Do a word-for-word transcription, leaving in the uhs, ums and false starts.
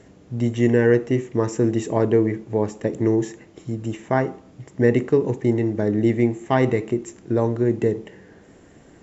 degenerative muscle disorder was diagnosed, he defied medical opinion by living five decades longer than